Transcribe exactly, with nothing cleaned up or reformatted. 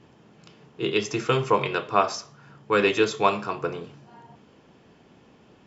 It is different from in the past where they just one company